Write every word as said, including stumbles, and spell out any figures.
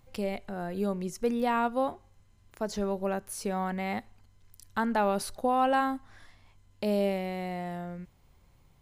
che uh, io mi svegliavo, facevo colazione, andavo a scuola e